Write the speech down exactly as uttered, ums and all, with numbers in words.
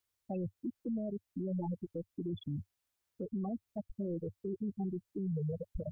by a systematic geomatic investigation, it must uphold a certain understanding of it.